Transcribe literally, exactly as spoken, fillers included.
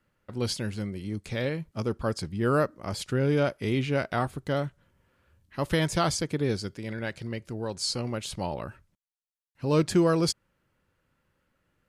I have listeners in the U K, other parts of Europe, Australia, Asia, Africa. How fantastic it is that the internet can make the world so much smaller. Hello to our listeners.